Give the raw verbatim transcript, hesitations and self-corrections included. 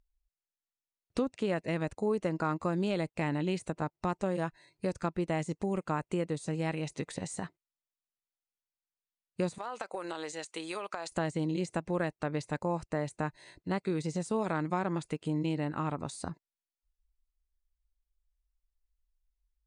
Tutkijat eivät kuitenkaan koe mielekkäänä listata patoja, jotka pitäisi purkaa tietyssä järjestyksessä. Jos valtakunnallisesti julkaistaisiin lista purettavista kohteista, näkyisi se suoraan varmastikin niiden arvossa.